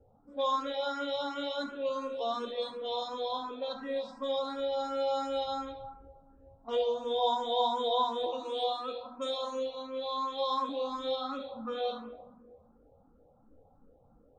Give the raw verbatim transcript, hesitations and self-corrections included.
الصلاة قد قامت الصلاة الله أكبر الله أكبر